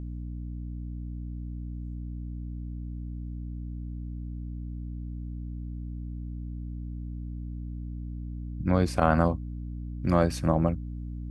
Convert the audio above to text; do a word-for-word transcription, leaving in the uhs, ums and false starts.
Ouais, ça n'a rien à voir. Ouais, c'est normal.